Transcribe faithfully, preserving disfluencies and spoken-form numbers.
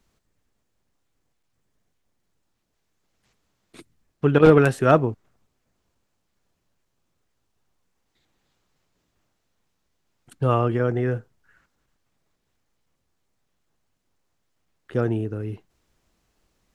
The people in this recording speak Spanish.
Full de acuerdo por la ciudad, po. No, qué bonito. Qué bonito, ahí.